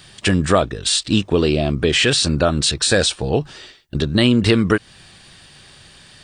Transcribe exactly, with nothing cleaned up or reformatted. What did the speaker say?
and druggist, equally ambitious and unsuccessful, and had named him